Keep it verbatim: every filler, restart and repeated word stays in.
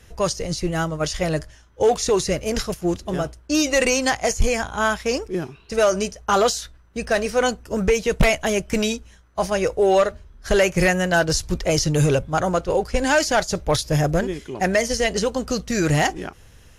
kosten in Suriname waarschijnlijk ook zo zijn ingevoerd, omdat ja. iedereen naar S H A ging. Ja. Terwijl niet alles, je kan niet voor een, een beetje pijn aan je knie of aan je oor gelijk rennen naar de spoedeisende hulp. Maar omdat we ook geen huisartsenposten hebben. Nee, en mensen zijn, dus ook een cultuur, hè? Ja.